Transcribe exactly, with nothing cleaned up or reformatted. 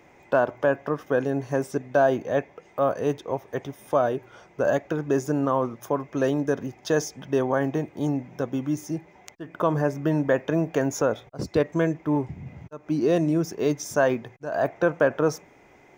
Star Patrick Bateman has died at the age of eighty-five. The actor is best known for playing the Richard Devine in the B B C sitcom has been battling cancer. A statement to the P A News Edge side, the actor Patrick